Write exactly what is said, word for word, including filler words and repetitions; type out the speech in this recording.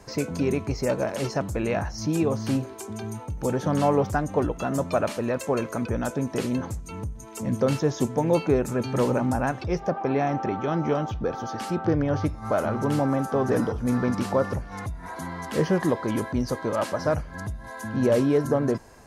se quiere que se haga esa pelea sí o sí. Por eso no lo están colocando para pelear por el campeonato interino. Entonces supongo que reprogramarán esta pelea entre Jon Jones versus Stipe Miocic para algún momento del dos mil veinticuatro. Eso es lo que yo pienso que va a pasar. Y ahí es donde